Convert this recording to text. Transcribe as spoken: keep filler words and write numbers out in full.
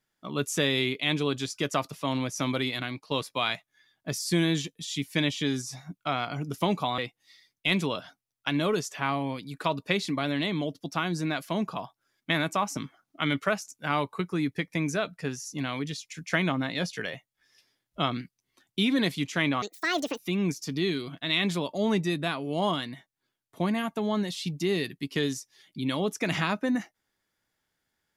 uh, let's say Angela just gets off the phone with somebody and I'm close by. As soon as she finishes uh, the phone call, I, Angela, I noticed how you called the patient by their name multiple times in that phone call. Man, that's awesome. I'm impressed how quickly you pick things up because, you know, we just tr- trained on that yesterday. Um, even if you trained on five different things to do and Angela only did that one, point out the one that she did because you know what's going to happen?